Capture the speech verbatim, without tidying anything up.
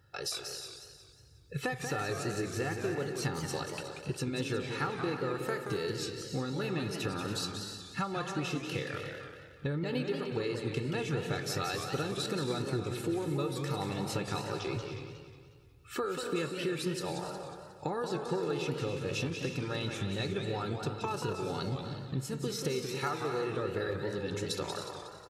Effect size is exactly what it sounds like. It's a measure of how big our effect is, or in layman's terms, how much we should care. There are many different ways we can measure effect size, but I'm just going to run through the four most common in psychology. First, we have Pearson's R. R is a correlation coefficient that can range from negative one to positive one, and simply states how related our variables of interest are.